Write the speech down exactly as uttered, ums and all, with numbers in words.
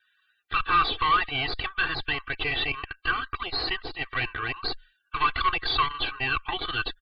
For the past five years, Kimber has been producing darkly sensitive renderings of iconic songs from the alternate